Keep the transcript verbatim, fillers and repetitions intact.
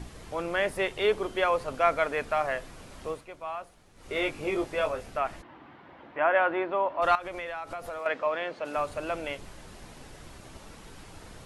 उनमें से एक रुपया वो सदका कर देता है तो उसके पास एक ही रुपया बचता है। प्यारे अजीज़ों, और आगे मेरे आका सरवर कौनैन सल्लल्लाहु अलैहि वसल्लम ने